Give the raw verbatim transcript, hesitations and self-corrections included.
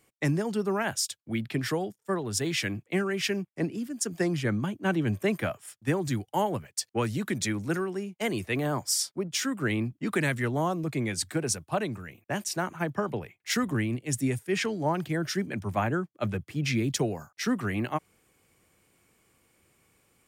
and they'll do the rest. Weed control, fertilization, aeration, and even some things you might not even think of. They'll do all of it, while you can do literally anything else. With TruGreen, you can have your lawn looking as good as a putting green. That's not hyperbole. TruGreen is the official lawn care treatment provider of the P G A Tour. TruGreen